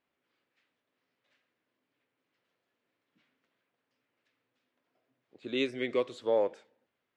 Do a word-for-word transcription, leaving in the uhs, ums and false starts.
Hier lesen wir in Gottes Wort: